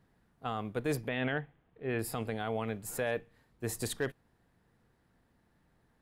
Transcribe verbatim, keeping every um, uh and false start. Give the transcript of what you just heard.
Um, but this banner is something I wanted to set. This description